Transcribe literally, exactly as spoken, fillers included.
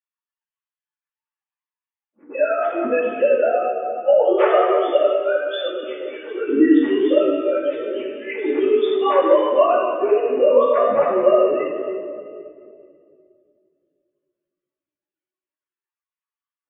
Ya mesela onlar uzaktan çalışmışlar, biz uzaktan çalışmışız ama baktığın zaman adamlar değil.